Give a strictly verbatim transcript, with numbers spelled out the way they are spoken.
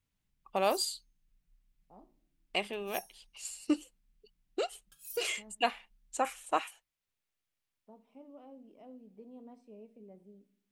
خلاص. اه. اخر رأي. ها. صح صح صح. طب حلو قوي قوي، الدنيا ماشية اهي في اللذيذ.